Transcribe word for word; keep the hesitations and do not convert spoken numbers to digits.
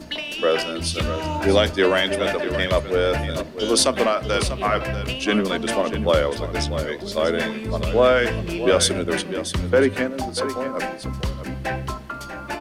residents, and we liked the arrangement that we came up with. And it was something I, that I genuinely just wanted to play. I was like, this is going to be exciting, fun to play. We also knew there was going to be confetti cannons at some point.